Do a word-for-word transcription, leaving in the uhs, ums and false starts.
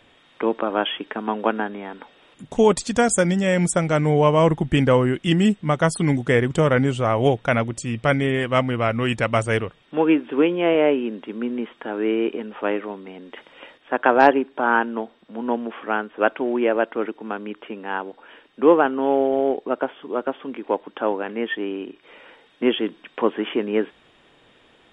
ndo pavasvika mangwanani ano. Ko tichitarisa nenyaya yemusangano wava uri kupinda uyu, imi makasununguka here kutaura nezvavo kana kuti pane vamwe vanoita basa iroro? Muridzi wenyaya iyi ndiminista weenvironment, saka vari pano muno mufrance vatouya vatori kumameeting avo, ndo vano vakasungikwa kutaura nezve nezve position yes